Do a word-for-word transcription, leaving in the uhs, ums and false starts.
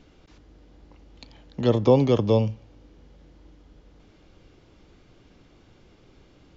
гордон гордон